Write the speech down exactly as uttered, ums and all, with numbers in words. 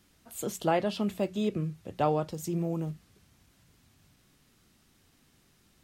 Das ist leider schon vergeben, bedauerte Simone.